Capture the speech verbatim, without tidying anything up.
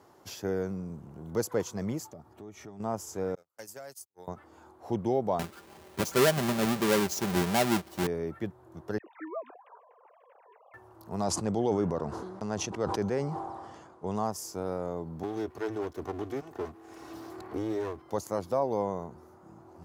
безпечне місто, тому що у нас хазяйство, худоба. Постійно ми навідували сюди, навіть під у нас не було вибору. На четвертий день у нас були прильоти по будинку і постраждало